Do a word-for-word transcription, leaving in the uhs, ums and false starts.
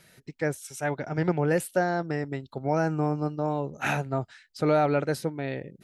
Críticas, o sea, a mí me molesta, me, me incomoda, no, no, no, ah, no, solo de hablar de eso me,